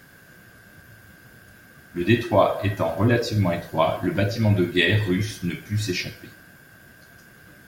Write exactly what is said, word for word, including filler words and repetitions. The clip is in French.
Le détroit étant relativement étroit, le bâtiment de guerre russe ne put s'échapper.